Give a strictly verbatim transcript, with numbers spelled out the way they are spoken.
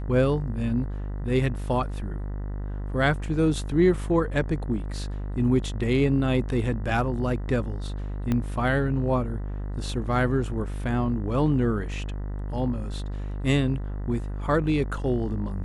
Well, then, they had fought through. For after those three or four epic weeks, in which day and night they had battled like devils, in fire and water, the survivors were found well nourished, almost, and with hardly a cold among them.